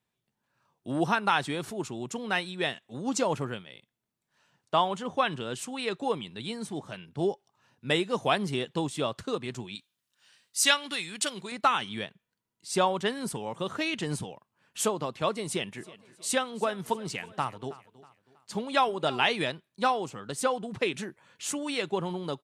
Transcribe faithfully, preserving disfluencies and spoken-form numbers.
武汉大学附属中南医院吴教授认为，导致患者输液过敏的因素很多，每个环节都需要特别注意。相对于正规大医院，小诊所和黑诊所受到条件限制，相关风险大得多。从药物的来源、药水的消毒配置、输液过程中的